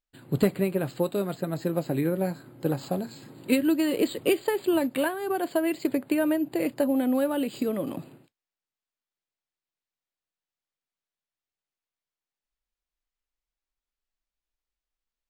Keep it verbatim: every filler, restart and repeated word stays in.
¿Ustedes creen que las fotos de Marcela Maciel va a salir de las, de las salas? Es lo que es, esa es la clave para saber si efectivamente esta es una nueva legión o no.